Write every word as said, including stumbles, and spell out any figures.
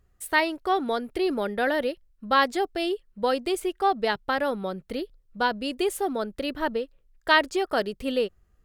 ସାଇଙ୍କ ମନ୍ତ୍ରିମଣ୍ଡଳରେ ବାଜପେୟୀ ବୈଦେଶିକ ବ୍ୟାପାର ମନ୍ତ୍ରୀ ବା ବିଦେଶ ମନ୍ତ୍ରୀ ଭାବେ କାର୍ଯ୍ୟ କରିଥିଲେ ।